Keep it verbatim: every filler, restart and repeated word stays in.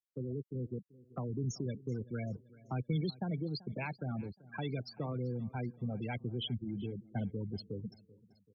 for the listeners that probably didn't see that Twitter thread. Uh, can you just kind of give us the background of how you got started and how, you know, the acquisitions that you did to kind of build this business?